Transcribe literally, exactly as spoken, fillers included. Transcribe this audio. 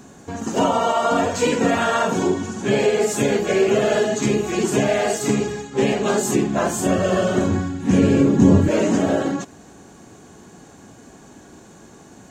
Forte, bravo, perseverante, fizeste emancipação, meu governante.